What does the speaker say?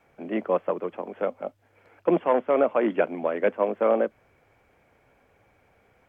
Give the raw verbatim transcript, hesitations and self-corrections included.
呢個受到創傷啊。咁創傷咧可以人為嘅創傷咧，